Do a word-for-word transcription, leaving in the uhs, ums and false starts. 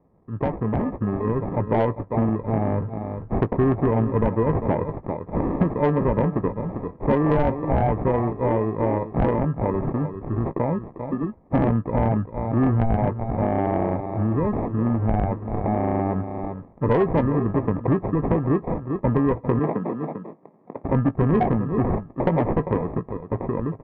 Fascinates me is about the uh, potassium reversals. It's all mit der Lampe da. So we have uh, the uh, uh, ion policy, this is called, and um, we have uh, users, we have um, rows and really different groups, let's say groups, and we have permission. And the permission is somewhat separated, actually.